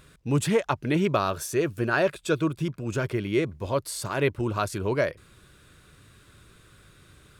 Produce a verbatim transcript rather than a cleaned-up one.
مجھے اپنے ہی باغ سے ونائک چترتھی پوجا کے لیے بہت سارے پھول حاصل ہو گئے۔